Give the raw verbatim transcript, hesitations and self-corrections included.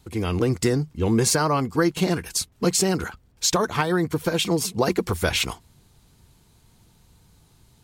Looking on LinkedIn, you'll miss out on great candidates like Sandra. Start hiring professionals like a professional.